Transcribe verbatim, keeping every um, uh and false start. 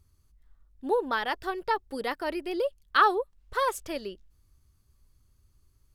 ମୁଁ ମାରାଥନ୍‌ଟା ପୂରା କରିଦେଲି ଆଉ ଫାର୍ଷ୍ଟ ହେଲି ।